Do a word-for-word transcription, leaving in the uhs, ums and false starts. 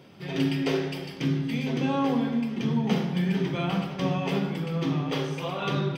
Ikaw ang lumiba pag-asal